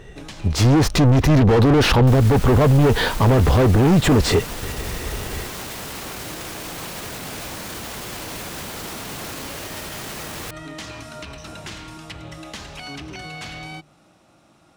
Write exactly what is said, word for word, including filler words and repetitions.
GST নীতির বদলের সম্ভাব্য প্রভাব নিয়ে আমার ভয় বেড়েই চলেছে।